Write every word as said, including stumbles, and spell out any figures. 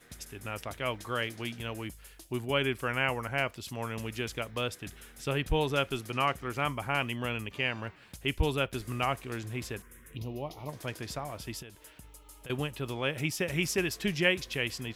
And I was like, oh great, we you know we've we've waited for an hour and a half this morning and we just got busted. So he pulls up his binoculars. I'm behind him running the camera. He pulls up his binoculars and he said, you know what, I don't think they saw us. He said they went to the left. He said he said it's two Jakes chasing these.